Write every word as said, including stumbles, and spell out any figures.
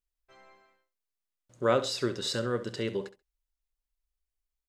Routes through the center of the table.